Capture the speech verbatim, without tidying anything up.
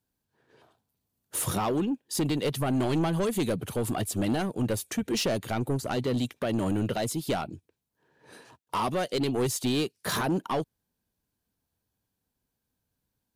Frauen sind in etwa neunmal häufiger betroffen als Männer und das typische Erkrankungsalter liegt bei neununddreißig Jahren. Aber N M O S D kann auch